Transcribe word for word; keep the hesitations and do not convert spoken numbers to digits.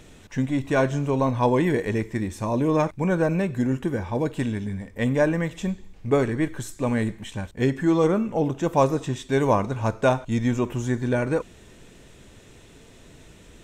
Çünkü ihtiyacınız olan havayı ve elektriği sağlıyorlar. Bu nedenle gürültü ve hava kirliliğini engellemek için böyle bir kısıtlamaya gitmişler. A P U'ların oldukça fazla çeşitleri vardır. Hatta yedi yüz otuz yedilerde